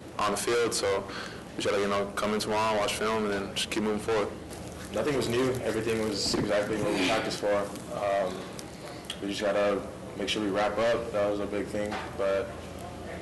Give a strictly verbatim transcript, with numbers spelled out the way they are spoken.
on the field. So we try to, you know, come in tomorrow, watch film, and then just keep moving forward. Nothing was new. Everything was exactly what we practiced for. Um, we just got to make sure we wrap up. That was a big thing. But